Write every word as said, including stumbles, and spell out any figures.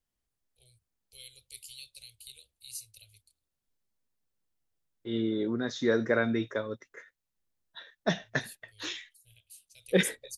Un pueblo pequeño, tranquilo y sin tráfico. Eh, una ciudad grande y caótica. Uy, bueno. O sea, ¿te gustan los